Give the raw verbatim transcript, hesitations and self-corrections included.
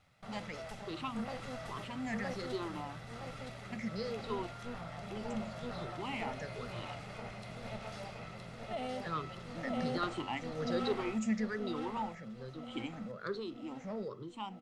那北北上广深的这些地儿呢，那肯定就那个租很贵啊，在国内。嗯，比较起来，我觉得这边尤其这边牛肉什么的就便宜很多，而且有时候我们像